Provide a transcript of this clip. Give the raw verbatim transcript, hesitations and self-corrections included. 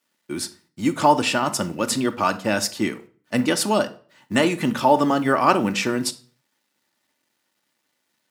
You call the shots on what's in your podcast queue. And guess what? Now you can call them on your auto insurance